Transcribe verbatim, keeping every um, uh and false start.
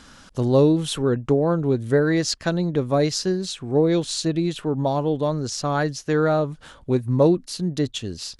The loaves were adorned with various cunning devices. Royal cities were modeled on the sides thereof, with moats and ditches.